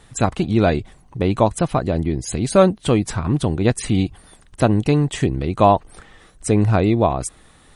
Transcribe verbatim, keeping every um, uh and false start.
襲擊以嚟美國執法人員死傷最慘重嘅一次，震驚全美國。正喺華